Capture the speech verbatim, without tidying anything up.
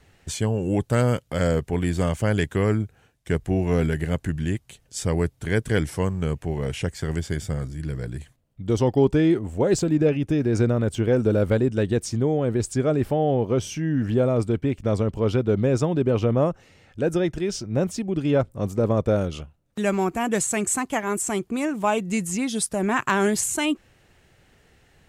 Autant euh, pour les enfants à l'école que pour euh, le grand public. Ça va être très, très le fun pour euh, chaque service incendie de la vallée. De son côté, Voix et solidarité des aidants naturels de la vallée de la Gatineau investira les fonds reçus via l'As de pique dans un projet de maison d'hébergement. La directrice Nancy Boudria en dit davantage. Le montant de cinq cent quarante-cinq mille va être dédié justement à un cinq